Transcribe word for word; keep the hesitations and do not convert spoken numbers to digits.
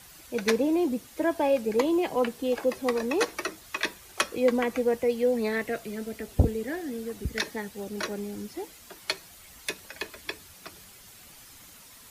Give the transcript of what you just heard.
यो धेरै नै भित्र पाए धेरै नै अड्किएको छ भने यो माथिबाट यो यहाँ यहाँबाट खोलेर अनि यो भित्र साफ गर्नुपर्ने हुन्छ।